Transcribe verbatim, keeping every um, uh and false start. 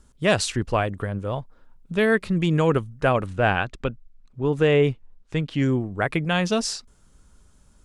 "Yes," replied Granville, "there can be no doubt of that, but will they, think you, recognize us?"